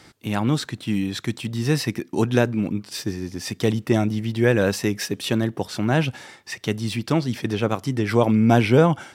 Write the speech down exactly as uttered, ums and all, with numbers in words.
Et Arnaud, ce que tu, ce que tu disais, c'est qu'au-delà de mon, ses, ses qualités individuelles assez exceptionnelles pour son âge, c'est qu'à dix-huit ans, il fait déjà partie des joueurs majeurs